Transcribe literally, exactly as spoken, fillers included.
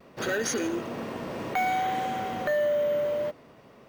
Closing.